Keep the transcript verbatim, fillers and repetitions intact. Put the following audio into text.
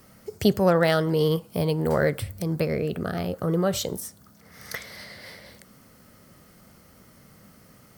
people around me and ignored and buried my own emotions.